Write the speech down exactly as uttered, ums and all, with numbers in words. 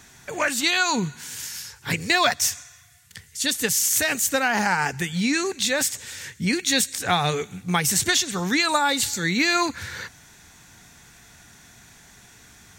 It was you. I knew it. It's just this sense that I had that you just, you just, uh, my suspicions were realized through you.